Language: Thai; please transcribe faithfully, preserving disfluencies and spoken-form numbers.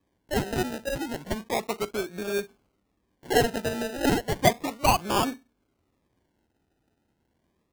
แต่นั่นเต้นเห็นทำตัวปกติดีโอ้โหแต่ชุดแบบนั้น